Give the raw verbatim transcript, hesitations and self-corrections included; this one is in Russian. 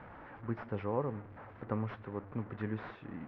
быть стажером, потому что вот, ну, поделюсь